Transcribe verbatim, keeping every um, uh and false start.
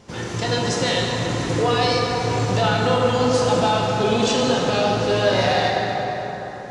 Can understand why there are no rules about pollution, about uh,